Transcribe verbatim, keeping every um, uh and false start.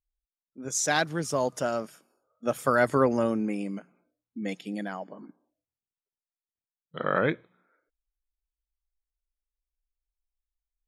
the sad result of the Forever Alone meme making an album. All right.